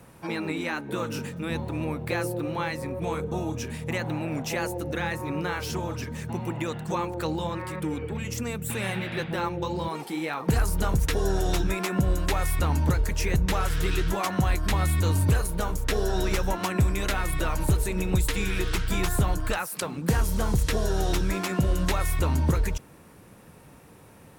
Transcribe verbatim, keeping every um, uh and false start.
Я доджи, но это мой кастомайзинг, мой оуджи. Рядом мы часто дразним наш оджи. Попадет к вам в колонки. Тут уличные псы, они для дам баллонки. Я газ дам в пол, минимум вас там. Прокачать бас, делит два майк мастерс. Газ дам в пол, я вам маню не раз дам. Зацени мой стиль, такие в саунд кастом. Газ дам в пол, минимум вас там. Прокачать